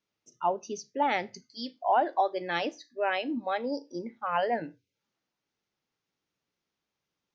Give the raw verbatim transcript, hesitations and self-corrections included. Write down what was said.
out his plan to keep all organized crime money in Harlem.